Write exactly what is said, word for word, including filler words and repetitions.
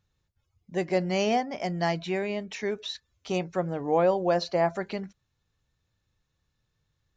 The Ghanaian and Nigerian troops came from the Royal West African